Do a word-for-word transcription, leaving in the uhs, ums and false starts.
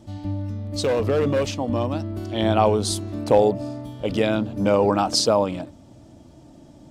So a very emotional moment, and I was told, again, no, we're not selling it.